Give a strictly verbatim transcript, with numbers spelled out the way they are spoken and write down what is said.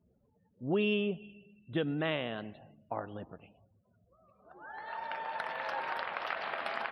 We demand our liberty.